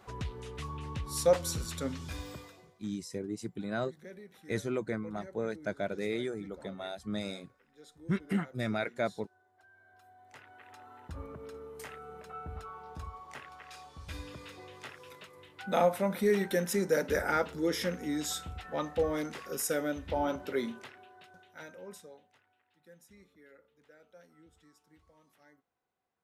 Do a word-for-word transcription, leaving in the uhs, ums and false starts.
subsystem. Y ser disciplinados. Eso es lo que más puedo destacar de ellos y lo que más me, me marca por... Now from here you can see that the app version is one point seven point three, and also you can see here the data used is three point five.